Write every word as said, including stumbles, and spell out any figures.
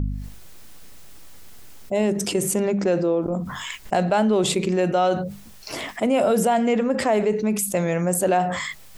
Evet, kesinlikle doğru. Yani ben de o şekilde daha hani özenlerimi kaybetmek istemiyorum. Mesela